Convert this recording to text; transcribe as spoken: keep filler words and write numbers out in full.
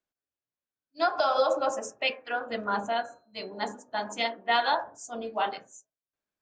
No todos los espectros de masas de una sustancia dada son iguales.